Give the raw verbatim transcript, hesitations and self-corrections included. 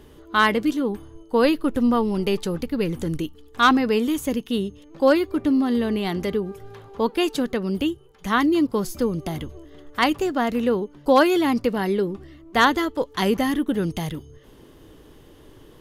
ఆ అడవిలో కోయ కుటుంబం ఉండే చోటికి వెళుతుంది. ఆమె వెళ్లేసరికి కోయ కుటుంబంలోని అందరూ ఒకే చోట ఉండి ధాన్యం కోస్తూ ఉంటారు. అయితే వారిలో కోయలాంటి వాళ్లు దాదాపు ఐదారుగురుంటారు.